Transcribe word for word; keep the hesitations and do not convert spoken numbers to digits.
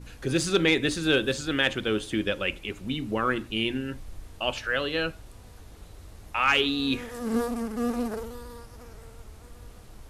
Because this is a this is a this is a match with those two that, like, if we weren't in Australia, I